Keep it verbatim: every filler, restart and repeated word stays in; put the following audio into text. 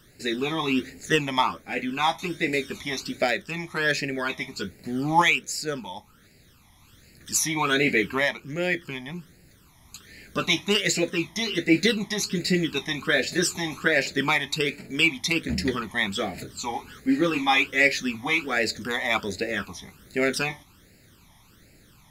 They literally thinned them out. I do not think they make the P S T five thin crash anymore. I think it's a great cymbal. If you see one on eBay, grab it, in my opinion. But they th so if they did if they didn't discontinue the thin crash, this thin crash, they might have take maybe taken two hundred grams off it. So we really might actually weight wise compare apples to apples here. You know what I'm saying?